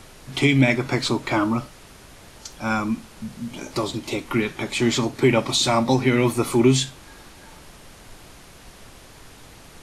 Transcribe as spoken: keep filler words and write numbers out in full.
two megapixel camera. Um, it doesn't take great pictures. I'll put up a sample here of the photos.